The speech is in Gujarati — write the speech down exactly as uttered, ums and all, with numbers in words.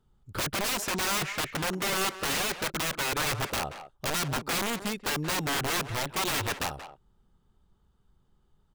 ઘટના સમયે શકમંદોએ કાળા કપડાં પહેર્યા હતા અને બુકાનીથી તેમના મોઢા ઢાંકેલા હતા.